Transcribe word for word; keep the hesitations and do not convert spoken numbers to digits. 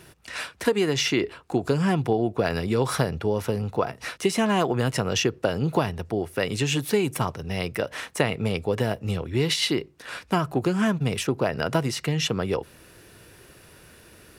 特别的是，古根汉博物馆呢有很多分馆。接下来我们要讲的是本馆的部分，也就是最早的那个，在美国的纽约市。那古根汉美术馆呢，到底是跟什么有